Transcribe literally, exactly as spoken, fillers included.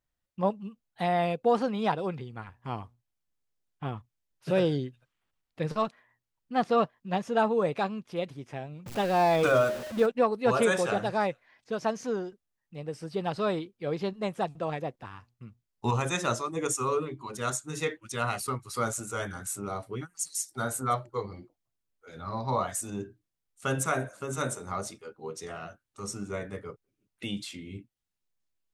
蒙诶波斯尼亚的问题嘛，哈、哦、啊、哦，所以等于说那时候南斯拉夫也刚解体成大概六六六七个国家，大概只有三四年的时间了，所以有一些内战都还在打。嗯，我还在想说那个时候那个国家那些国家还算不算是在南斯拉夫？因为南斯拉夫共和国，对，然后后来是分散分散成好几个国家，都是在那个地区。